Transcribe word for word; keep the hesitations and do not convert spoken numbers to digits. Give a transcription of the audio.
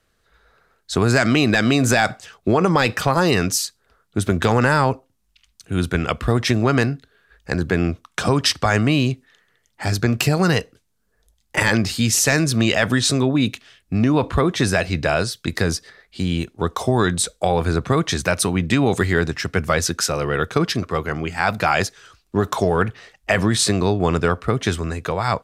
So what does that mean? That means that one of my clients who's been going out, who's been approaching women and has been coached by me, has been killing it. And he sends me every single week new approaches that he does because he records all of his approaches. That's what we do over here at the TripAdvice Accelerator Coaching Program. We have guys record every single one of their approaches when they go out.